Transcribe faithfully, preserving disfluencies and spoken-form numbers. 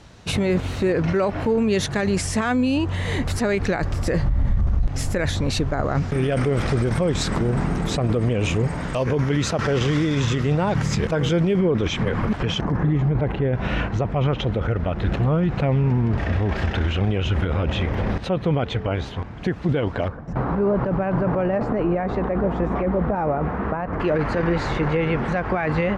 Myśmy w bloku mieszkali sami w całej klatce. Strasznie się bałam. Ja byłem wtedy w wojsku w Sandomierzu. Obok byli saperzy i jeździli na akcję. Także nie było do śmiechu. Jeszcze kupiliśmy takie zaparzacze do herbaty. No i tam dwóch tych żołnierzy wychodzi. Co tu macie państwo w tych pudełkach? Było to bardzo bolesne i ja się tego wszystkiego bałam. Matki, ojcowie siedzieli w zakładzie